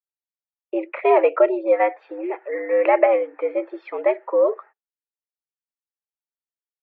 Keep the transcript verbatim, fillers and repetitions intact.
Il crée avec Olivier Vatine le label des éditions Delcourt.